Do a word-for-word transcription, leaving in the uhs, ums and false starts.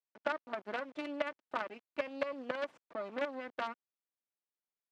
आतां भद्रक जिल्ल्यांत फारीक केल्लें लस खंय मेळूं येता?